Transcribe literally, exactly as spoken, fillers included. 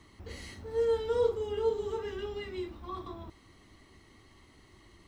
ลูกกูลูกกูก็เป็นลูกไม่มีพ่อ